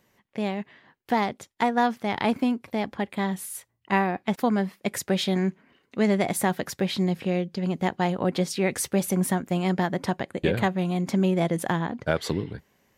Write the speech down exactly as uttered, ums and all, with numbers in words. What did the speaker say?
there. But I love that. I think that podcasts are a form of expression, whether that's self-expression if you're doing it that way, or just you're expressing something about the topic that yeah. you're covering. And to me, that is art. Absolutely.